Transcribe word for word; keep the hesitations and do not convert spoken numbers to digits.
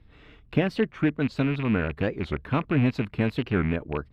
Cancer Treatment Centers of America is a comprehensive cancer care network